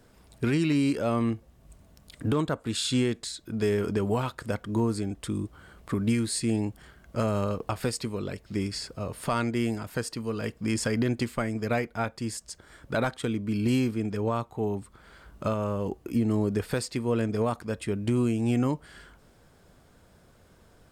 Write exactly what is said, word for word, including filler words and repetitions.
really um, don't appreciate the the work that goes into producing uh, a festival like this, uh, funding a festival like this, identifying the right artists that actually believe in the work of, uh, you know, the festival and the work that you're doing, you know.